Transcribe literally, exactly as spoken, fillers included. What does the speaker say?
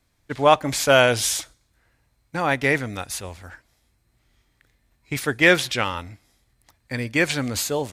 Bishop Welcome says, no, I gave him that silver. He forgives John, and he gives him the silver.